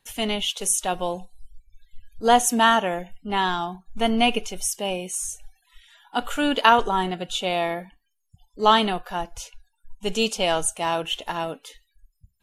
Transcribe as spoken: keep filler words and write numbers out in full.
finish to stubble. Less matter, now, than negative space. A crude outline of a chair. Lino cut, the details gouged out.